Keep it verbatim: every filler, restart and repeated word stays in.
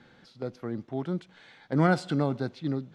So that's very important. And one has to know that, you know,